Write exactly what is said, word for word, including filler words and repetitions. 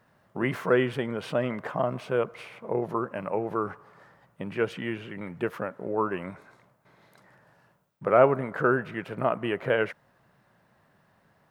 rephrasing the same concepts over and over and just using different wording. But I would encourage you to not be a casual